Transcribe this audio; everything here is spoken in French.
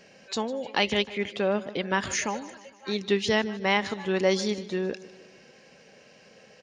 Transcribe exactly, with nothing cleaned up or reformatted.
Étant agriculteur et marchand, il devient maire de la ville de